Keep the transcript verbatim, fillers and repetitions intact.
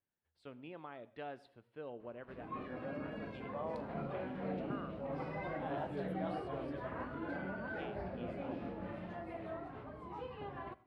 So Nehemiah does fulfill whatever that term is.